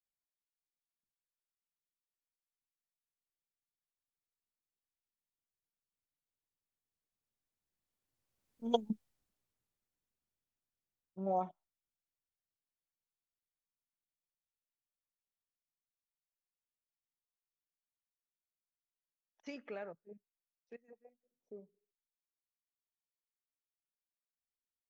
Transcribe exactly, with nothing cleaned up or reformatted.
No, no. Sí, claro, sí. Sí, sí, sí. Sí.